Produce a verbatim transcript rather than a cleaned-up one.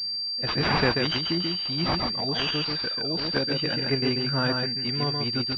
Es ist sehr wichtig, dies im Ausschuss für Auswärtige Angelegenheiten immer wieder zu